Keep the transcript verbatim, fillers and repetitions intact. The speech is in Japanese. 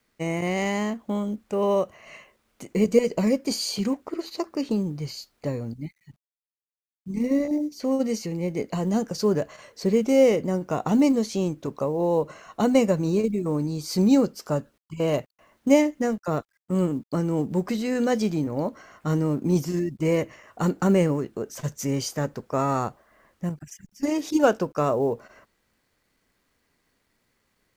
ええ、本当。でえ、で、あれって白黒作品でしたよね。ねえ、そうですよね。で、あ、なんかそうだ。それで、なんか雨のシーンとかを、雨が見えるように墨を使って、ね、なんか、うん、あの、墨汁混じりの、あの、水で、あ、雨を撮影したとか、なんか撮影秘話とかを、